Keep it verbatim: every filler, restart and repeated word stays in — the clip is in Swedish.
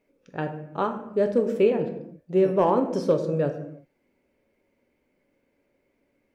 Att ja, jag tog fel. Det var inte så som jag